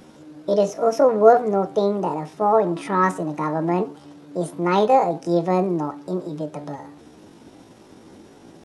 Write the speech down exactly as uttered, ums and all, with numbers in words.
It is also worth noting that a fall in trust in the government is neither a given nor inevitable.